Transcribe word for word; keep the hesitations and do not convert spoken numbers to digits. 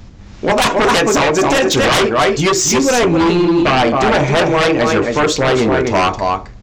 Well, that forget sounds intense, right? right? Do you see what I mean by do a headline as your first line in your talk?